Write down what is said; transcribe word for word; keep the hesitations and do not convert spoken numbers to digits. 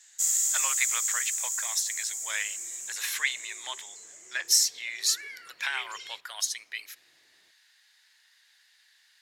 A lot of people approach podcasting as a way, as a freemium model. Let's use the power of podcasting being